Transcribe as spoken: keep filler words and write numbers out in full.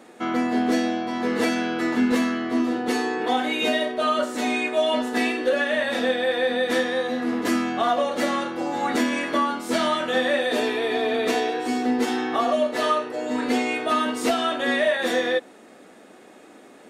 Marieta, si vols vindré a l'hort a collir manzaners, a l'hort a collir manzaners.